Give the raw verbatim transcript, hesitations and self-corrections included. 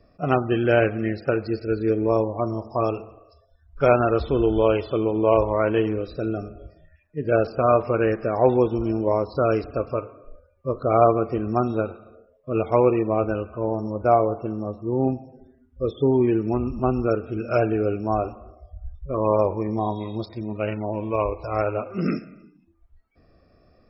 عن عبد الله بن سرجس رضي الله عنه قال كان رسول الله صلى الله عليه وسلم إذا سافر يتعوذ من وعثاء السفر وكآبة المنظر والحور بعد الكون ودعوة المظلوم وسوء المنظر في الأهل والمال. رواه إمام مسلم رحمه الله تعالى.